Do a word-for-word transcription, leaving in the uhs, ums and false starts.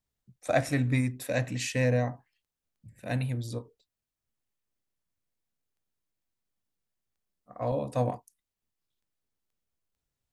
في اكل البيت، في اكل الشارع، في انهي بالظبط؟ اه طبعا.